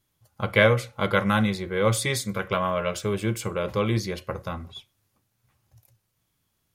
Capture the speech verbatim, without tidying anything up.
Aqueus, acarnanis i beocis reclamaven el seu ajut sobre etolis i espartans.